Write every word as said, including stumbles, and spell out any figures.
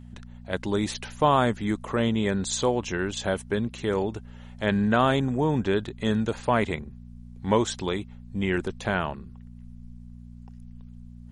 At least five Ukrainian soldiers have been killed and nine wounded in the fighting, mostly near the town.